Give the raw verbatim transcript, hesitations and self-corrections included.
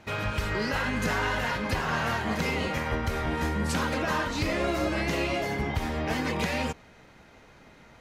Talk about you and me and the game.